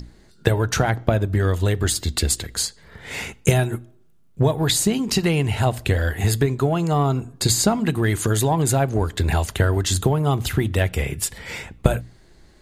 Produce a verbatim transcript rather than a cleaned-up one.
that were tracked by the Bureau of Labor Statistics. And what we're seeing today in healthcare has been going on to some degree for as long as I've worked in healthcare, which is going on three decades. But